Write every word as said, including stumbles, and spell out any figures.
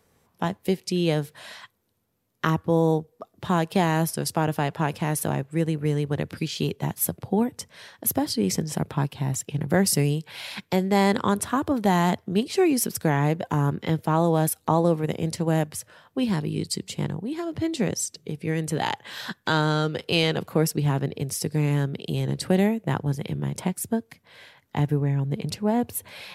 five fifty of Apple Podcasts or Spotify Podcasts. So I really, really would appreciate that support, especially since it's our podcast anniversary. And then on top of that, make sure you subscribe um, and follow us all over the interwebs. We have a YouTube channel. We have a Pinterest if you're into that. Um, and of course, we have an Instagram and a Twitter. That wasn't in my textbook. Everywhere on the interwebs.